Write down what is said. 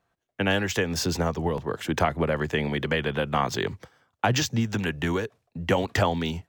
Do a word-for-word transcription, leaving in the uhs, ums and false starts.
and I understand this isn't how the world works. We talk about everything and we debate it ad nauseum. I just need them to do it. Don't tell me